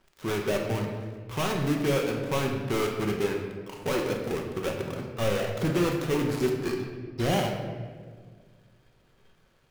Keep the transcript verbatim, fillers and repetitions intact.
So at that point, Prime Luca and Prime Dirk would have been quite a force to reckon with. Oh yeah. Could they have coexisted? Yeah.